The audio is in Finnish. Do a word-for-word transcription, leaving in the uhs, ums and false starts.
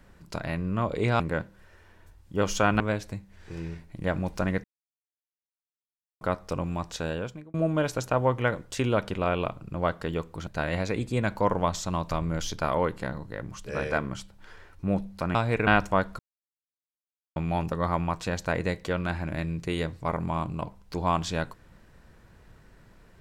Mutta en ole ihan niin jossain näveesti. Mm. Ja, mutta niin kattonut matseja. Jos niin mun mielestä sitä voi kyllä silläkin lailla, no vaikka joku sitä, eihän se ikinä korvaa sanotaan myös sitä oikeaa kokemusta Ei. tai tämmöistä. Mutta niin näet vaikka montakohan matsia sitä itsekin on nähnyt, en tiedä, varmaan no tuhansia.